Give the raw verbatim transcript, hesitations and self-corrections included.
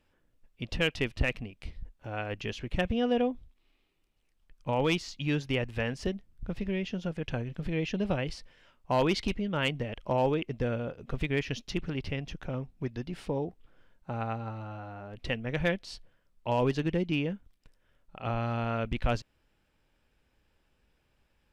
Iterative technique. Uh, just recapping a little. Always use the advanced configurations of your target configuration device. Always keep in mind that always the configurations typically tend to come with the default uh, ten megahertz. Always a good idea uh, because